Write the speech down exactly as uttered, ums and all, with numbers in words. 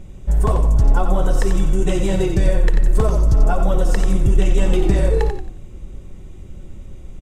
Flow, I wanna see you do that yummy bear. Flow, I wanna see you do that yummy bear.